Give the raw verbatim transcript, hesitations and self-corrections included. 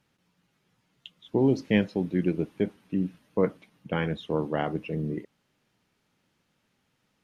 School is cancelled due to the fifty-foot dinosaur ravaging the area.